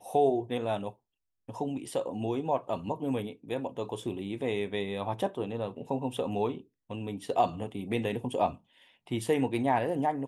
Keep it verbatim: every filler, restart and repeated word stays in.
khô nên là nó nó không bị sợ muối mọt ẩm mốc như mình ấy. Với bọn tôi có xử lý về về hóa chất rồi nên là cũng không không sợ muối, còn mình sợ ẩm thôi thì bên đấy nó không sợ ẩm. Thì xây một cái nhà rất là nhanh,